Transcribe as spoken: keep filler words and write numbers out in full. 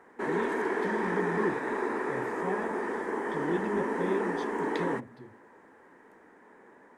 Lift the book or far to reading a page or character.